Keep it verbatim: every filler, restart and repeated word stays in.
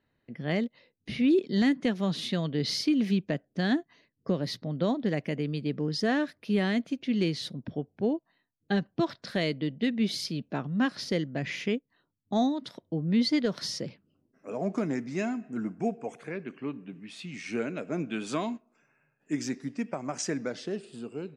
Grelle, puis l'intervention de Sylvie Patin, correspondant de l'Académie des Beaux-Arts, qui a intitulé son propos « Un portrait de Debussy par Marcel Bachet entre au musée d'Orsay ». Alors on connaît bien le beau portrait de Claude Debussy, jeune, à vingt-deux ans, exécuté par Marcel Bachet. Je suis heureux